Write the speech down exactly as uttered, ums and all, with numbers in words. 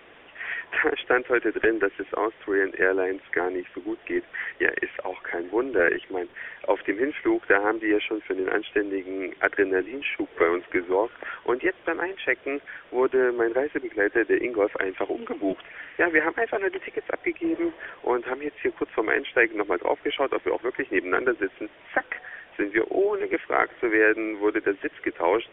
Da stand heute drin, dass es Austrian Airlines gar nicht so gut geht. Ja, ist auch kein Wunder. Ich meine, auf dem Hinflug, da haben die ja schon für einen anständigen Adrenalinschub bei uns gesorgt. Und jetzt beim Einchecken wurde mein Reisebegleiter, der Ingolf, einfach umgebucht. Ja, wir haben einfach nur die Tickets abgegeben und haben jetzt hier kurz vorm Einsteigen nochmal drauf geschaut, ob wir auch wirklich nebeneinander sitzen. Zack, sind wir ohne gefragt zu werden, wurde der Sitz getauscht.